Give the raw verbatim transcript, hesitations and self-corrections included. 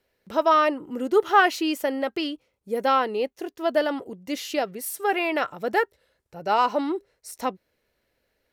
भवान् मृदुभाषी सन्नपि यदा नेतृत्वदलम् उद्दिश्य विस्वरेण अवदत् तदाहं स्तब्धः।